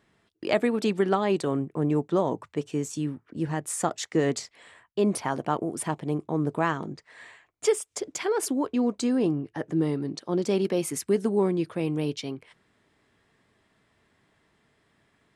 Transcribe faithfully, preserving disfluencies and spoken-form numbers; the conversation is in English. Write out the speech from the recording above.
Everybody relied on on your blog because you you had such good intel about what was happening on the ground. Just t- tell us what you're doing at the moment on a daily basis with the war in Ukraine raging.